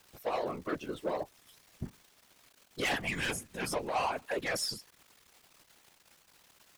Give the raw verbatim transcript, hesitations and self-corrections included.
following Bridget as well. Yeah, I mean, there's, there's a lot. I guess